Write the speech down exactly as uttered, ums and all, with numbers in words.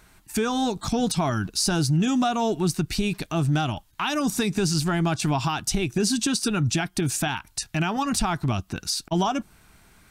Phil Coulthard says nu metal was the peak of metal. I don't think this is very much of a hot take. This is just an objective fact. And I want to talk about this. A lot of